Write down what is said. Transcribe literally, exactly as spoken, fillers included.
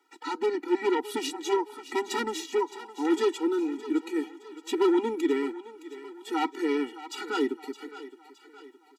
다들 별일 없으신지요? 괜찮으시죠? 어제 저는 이렇게 집에 오는 길에 제 앞에 차가 이렇게